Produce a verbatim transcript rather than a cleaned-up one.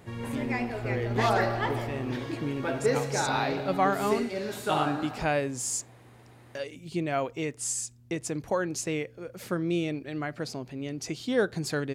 within communities outside of our own, um, because uh, you know it's it's important, say, for me, in, in my personal opinion, to hear conservative